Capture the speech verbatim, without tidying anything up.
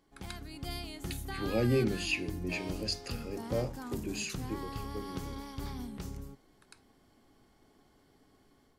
Vous raillez, monsieur, mais je ne resterai pas au-dessous de votre bonne humeur.